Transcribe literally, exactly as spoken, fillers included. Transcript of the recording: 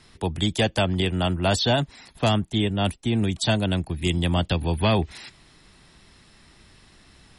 Repoblika tamin'ny herinandro lasa fa amin'ity herinandro ity no hitsangana ny governemanta vaovao.